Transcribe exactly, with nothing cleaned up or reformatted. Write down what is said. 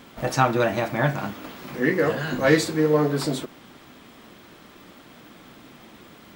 That's how I'm doing a half marathon. There you go. Yeah. I used to be a long distance